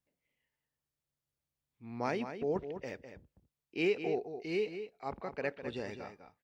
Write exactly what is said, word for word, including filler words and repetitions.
माई port app ए ओ ए आपका correct हो जाएगा।